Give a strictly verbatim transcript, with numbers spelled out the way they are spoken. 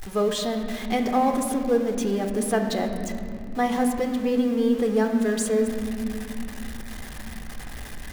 devotion, and all the sublimity of the subject. My husband reading me the young verses,